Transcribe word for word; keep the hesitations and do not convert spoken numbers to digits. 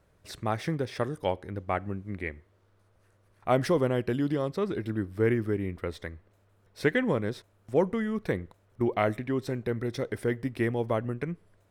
smashing the shuttlecock in the badminton game? I'm sure when I tell you the answers, it will be very, very interesting. Second one is, what do you think? Do altitudes and temperature affect the game of badminton?